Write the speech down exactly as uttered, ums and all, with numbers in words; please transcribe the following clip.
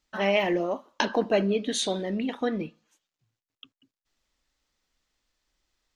apparaît alors accompagné de son ami René.